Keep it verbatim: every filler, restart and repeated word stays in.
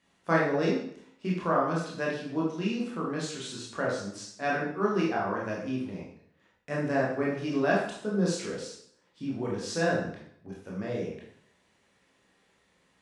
Finally, he promised that he would leave her mistress's presence at an early hour that evening, and that when he left the mistress, he would ascend with the maid.